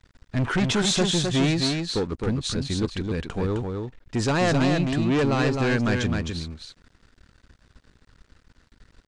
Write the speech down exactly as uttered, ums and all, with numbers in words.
And creatures such as these, thought the prince as he looked at their toil, desire me to realize their imaginings.